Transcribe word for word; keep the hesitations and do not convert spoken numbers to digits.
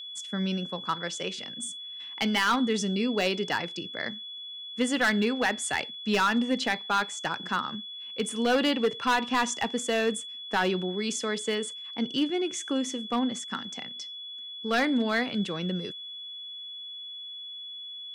for meaningful conversations. And now there's a new way to dive deeper. Visit our new website, beyond the checkbox dot com. It's loaded with podcast episodes, valuable resources, and even exclusive bonus content. Learn more and join the movement.